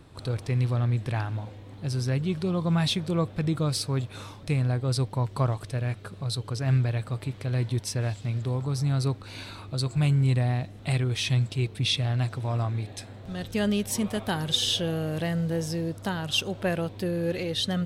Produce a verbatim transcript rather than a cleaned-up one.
történni valami dráma. Ez az egyik dolog, a másik dolog pedig az, hogy tényleg azok a karakterek, azok az emberek, akikkel együtt szeretnénk dolgozni, azok, azok mennyire erősen képviselnek valamit. Mert Jani szinte társ rendező, társ operatőr, és nem